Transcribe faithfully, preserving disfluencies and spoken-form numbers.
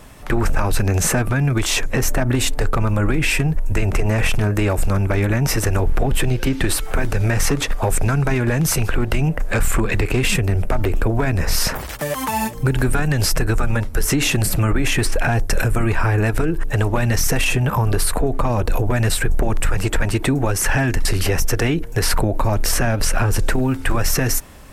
two thousand seven, which established the commemoration, the International Day of Nonviolence, is an opportunity to spread the message of nonviolence, including uh, through education and public awareness. Good governance. The government positions Mauritius at a very high level. An awareness session on the Scorecard Awareness Report twenty twenty-two was held yesterday. The scorecard serves as a tool to assess